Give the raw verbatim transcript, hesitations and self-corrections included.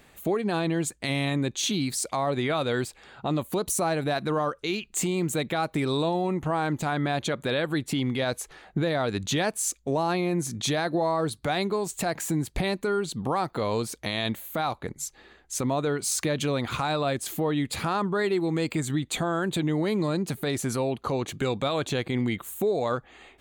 forty-niners and the Chiefs are the others. On the flip side of that, there are eight teams that got the lone primetime matchup that every team gets. They are the Jets, Lions, Jaguars, Bengals, Texans, Panthers, Broncos, and Falcons. Some other scheduling highlights for you. Tom Brady will make his return to New England to face his old coach Bill Belichick in week four.